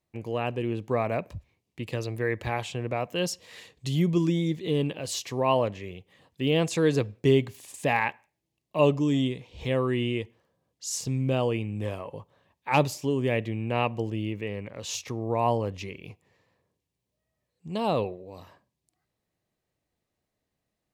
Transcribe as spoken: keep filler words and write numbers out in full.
I'm glad that it was brought up because I'm very passionate about this. Do you believe in astrology? The answer is a big, fat, ugly, hairy, smelly no. Absolutely, I do not believe in astrology. No.